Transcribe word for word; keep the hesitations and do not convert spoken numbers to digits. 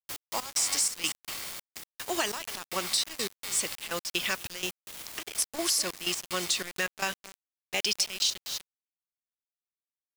fast asleep. Oh, I like that one too, said County happily. And it's also an easy one to remember. Meditation.